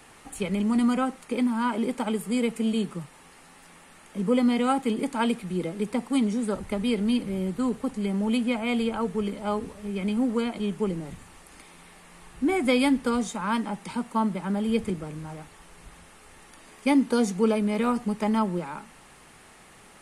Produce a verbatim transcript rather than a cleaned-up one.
يعني المونومرات كأنها القطع الصغيرة في الليجو، البوليمرات القطعة الكبيرة لتكوين جزء كبير ذو كتلة مولية عالية أو, أو يعني هو البوليمر. ماذا ينتج عن التحكم بعملية البرمجة؟ ينتج بوليمرات متنوعة